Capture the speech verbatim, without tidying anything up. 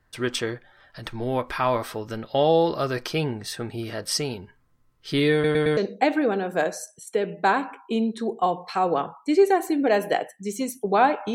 richer and more powerful than all other kings whom he had seen. Here, and every one of us step back into our power. This is as simple as that. This is why